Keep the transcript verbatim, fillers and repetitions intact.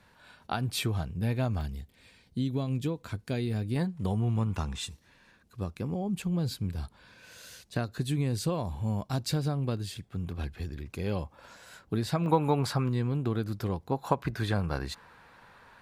안치환, 내가 만일, 이광조, 가까이 하기엔 너무 먼 당신. 그 밖에 뭐 엄청 많습니다. 자, 그 중에서 어, 아차상 받으실 분도 발표해 드릴게요. 우리 삼공공삼 님은 노래도 들었고 커피 두 잔 받으실.